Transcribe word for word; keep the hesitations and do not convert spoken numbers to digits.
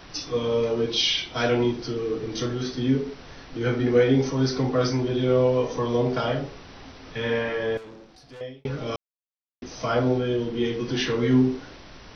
uh, which I don't need to introduce to you. You have been waiting for this comparison video for a long time, and today uh, finally will be able to show you